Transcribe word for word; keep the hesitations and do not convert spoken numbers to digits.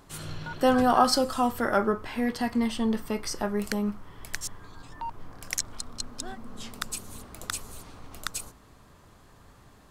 Then we'll also call for a repair technician to fix everything.